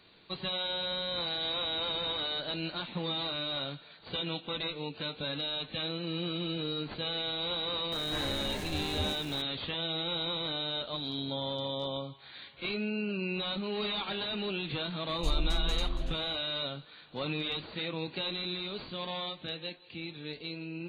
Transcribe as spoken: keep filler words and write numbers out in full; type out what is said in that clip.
غثاء أحوى سنقرئك فلا تنسى إلا ما شاء الله إنه يعلم الجهر وما يخفى ونيسرك لليسرى فذكر إن